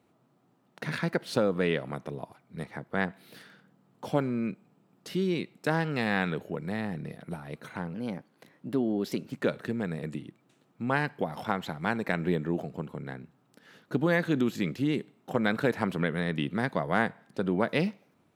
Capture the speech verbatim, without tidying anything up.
คล้ายๆกับเซอร์เวย์ออกมาตลอดนะครับว่าคนที่จ้างงานหรือหัวหน้าเนี่ยหลายครั้งเนี่ยดูสิ่งที่เกิดขึ้นมาในอดีตมากกว่าความสามารถในการเรียนรู้ของคนคนนั้นคือพูดง่ายๆคือดูสิ่งที่คนนั้นเคยทำสำเร็จในอดีตมากกว่าว่าจะดูว่าเอ๊ะ